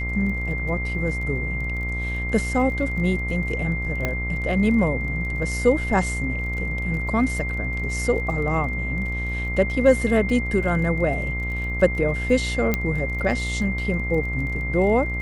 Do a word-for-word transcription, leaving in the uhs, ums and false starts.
at what he was doing. The thought of meeting the emperor at any moment was so fascinating and consequently so alarming that he was ready to run away, but the official who had questioned him opened the door